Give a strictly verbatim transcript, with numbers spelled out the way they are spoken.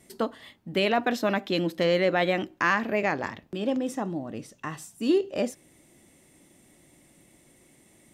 de la persona a quien ustedes le vayan a regalar. Miren, mis amores, así es